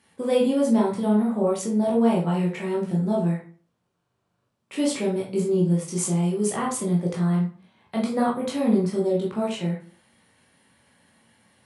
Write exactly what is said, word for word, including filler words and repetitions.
The lady was mounted on her horse and led away by her triumphant lover. Tristram, it is needless to say, was absent at the time, and did not return until their departure.